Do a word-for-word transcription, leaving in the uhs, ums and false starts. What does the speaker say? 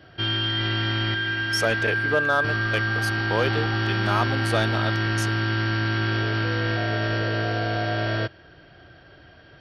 Seit der Übernahme trägt das Gebäude den Namen seiner Adresse.